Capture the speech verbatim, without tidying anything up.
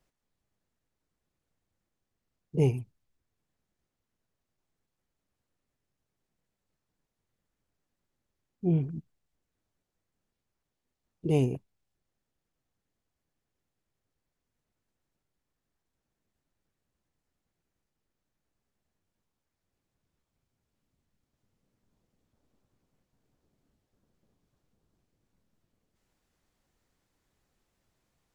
네. 음, 네.